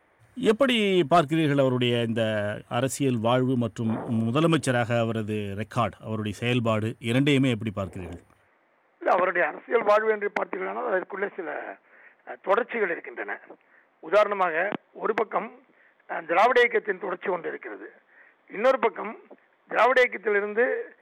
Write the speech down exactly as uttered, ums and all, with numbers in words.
எப்படி பார்க்கிறீர்கள் அவருடைய இந்த அரசியல் வாழ்வு மற்றும் முதலமைச்சராக அவரது ரெக்கார்ட், அவருடைய செயல்பாடு இரண்டையுமே எப்படி பார்க்கிறீர்கள்? அவருடைய அரசியல் வாழ்வு என்று பார்த்தீங்கன்னா அதற்குள்ளே சில தொடர்ச்சிகள் இருக்கின்றன. உதாரணமாக ஒரு பக்கம் திராவிட இயக்கத்தின் தொடர்ச்சி ஒன்று இருக்கிறது, இன்னொரு பக்கம் திராவிட இயக்கத்திலிருந்து